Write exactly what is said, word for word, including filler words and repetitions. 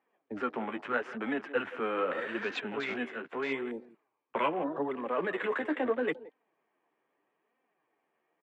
اكزاكتومون اللي تباع سبعمية ألف اللي بعت منه سبعمية ألف. وي وي برافو. اول مره. هما ديك الوقيته كانوا غير